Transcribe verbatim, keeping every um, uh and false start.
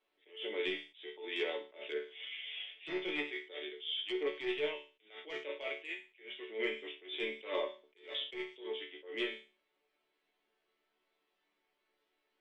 ¿cómo se llama? Se podía hacer. Ciento diez hectáreas. Yo creo que ya la cuarta parte, que en estos momentos presenta el aspecto, los equipamientos,